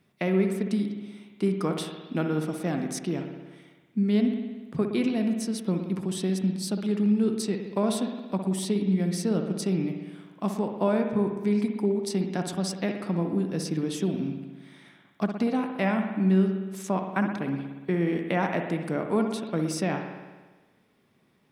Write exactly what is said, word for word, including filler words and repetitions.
er jo ikke fordi, det er godt, når noget forfærdeligt sker. Men på et eller andet tidspunkt i processen, så bliver du nødt til også at kunne se nuanceret på tingene, og få øje på, hvilke gode ting, der trods alt kommer ud af situationen. Og det, der er med forandring, øh, er, at den gør ondt, og især